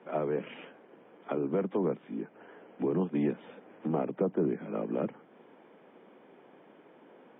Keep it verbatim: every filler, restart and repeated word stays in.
A ver, Alberto García, buenos días. Marta te dejará hablar.